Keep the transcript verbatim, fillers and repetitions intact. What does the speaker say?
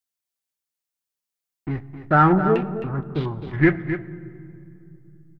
It sounded like a zip zip.